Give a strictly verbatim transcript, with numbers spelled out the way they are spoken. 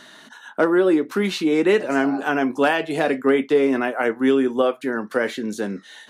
I really appreciate it, and I'm and I'm glad you had a great day, and I, I really loved your impressions, and